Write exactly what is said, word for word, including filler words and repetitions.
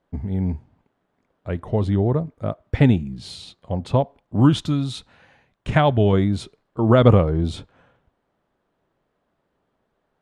in a quasi-order. Uh, Pennies on top. Roosters, Cowboys, Rabbitohs,